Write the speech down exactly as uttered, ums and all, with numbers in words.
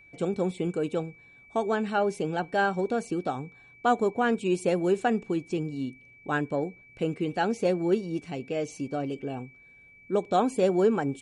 總統選舉中，學運後成立嘅好多小黨，包括關注社會分配正義、環保、平權等社會議題嘅時代力量、綠黨社會民主